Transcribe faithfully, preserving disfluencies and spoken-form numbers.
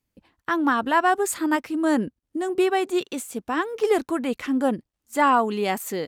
आं माब्लाबाबो सानाखैमोन नों बेबायदि इसेबां गिलिरखौ दैखांगोन, जावलियासो!